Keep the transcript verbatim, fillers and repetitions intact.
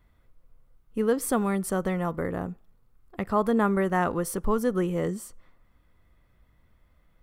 He lives somewhere in southern Alberta. I called a number that was supposedly his.